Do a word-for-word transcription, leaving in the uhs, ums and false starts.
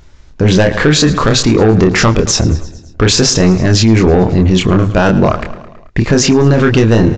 There's that cursed crusty old Did Trumpetson, persisting, as usual, in his run of bad luck, because he will never give in.